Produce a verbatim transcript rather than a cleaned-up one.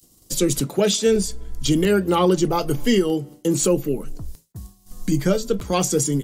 answers to questions, generic knowledge about the field, and so forth. Because the processing